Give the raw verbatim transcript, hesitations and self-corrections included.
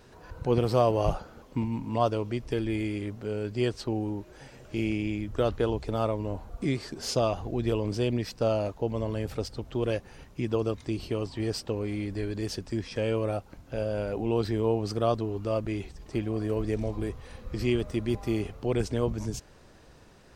Podržava mlade obitelji, djecu i grad Prelog je naravno i sa udjelom zemljišta, komunalne infrastrukture i dodatnih još dvjesto devedeset tisuća eura e, uložio u ovu zgradu da bi ti ljudi ovdje mogli živjeti i biti porezni obveznici.